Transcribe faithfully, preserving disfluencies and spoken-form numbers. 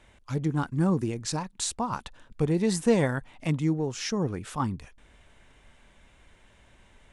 I do not know the exact spot, but it is there, and you will surely find it.